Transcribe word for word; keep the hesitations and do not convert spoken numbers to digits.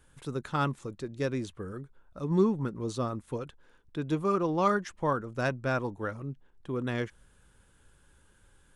After the conflict at Gettysburg, a movement was on foot to devote a large part of that battleground to a national